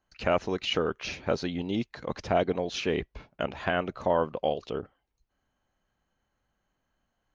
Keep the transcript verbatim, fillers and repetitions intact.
Catholic church has a unique octagonal shape and hand-carved altar.